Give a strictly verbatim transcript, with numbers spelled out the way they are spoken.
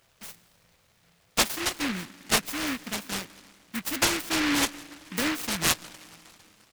ご注意ください。一番線の電車が